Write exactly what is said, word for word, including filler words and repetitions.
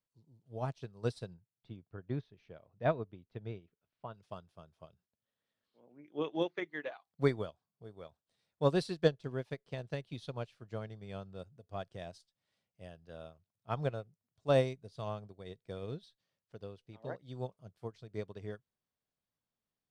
watch and listen to you produce a show. That would be, to me, fun, fun, fun, fun. Well, we, we'll, we'll figure it out. We will. We will. Well, this has been terrific, Ken. Thank you so much for joining me on the, the podcast. And uh, I'm going to play the song the way it goes for those people. Right. You won't, unfortunately, be able to hear it